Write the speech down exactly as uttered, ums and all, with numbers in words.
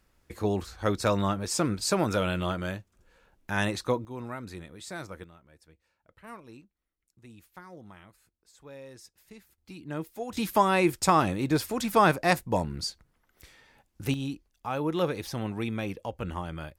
called Hotel Nightmare. Some someone's having a nightmare, and it's got Gordon Ramsay in it, which sounds like a nightmare to me. Apparently, the foul mouth swears fifty, no, forty-five times. He does forty-five F bombs. The I would love it if someone remade Oppenheimer